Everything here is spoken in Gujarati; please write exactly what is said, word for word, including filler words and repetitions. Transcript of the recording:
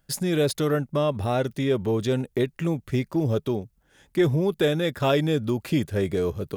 પાસની રેસ્ટોરન્ટમાં ભારતીય ભોજન એટલું ફિક્કું હતું કે હું તેને ખાઈને દુઃખી થઈ ગયો હતો.